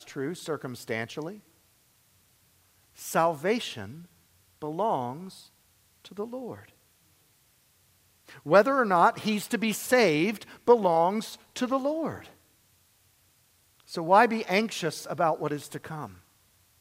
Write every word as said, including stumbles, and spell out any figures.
true circumstantially. Salvation belongs to the Lord. Whether or not he's to be saved belongs to the Lord. So why be anxious about what is to come?